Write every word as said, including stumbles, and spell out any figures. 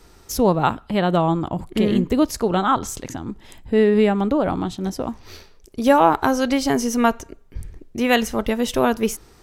sova hela dagen och mm. inte gå till skolan alls. Liksom. Hur, hur gör man då, då om man känner så? Ja, alltså det känns ju som att det är väldigt svårt. Jag förstår att vissa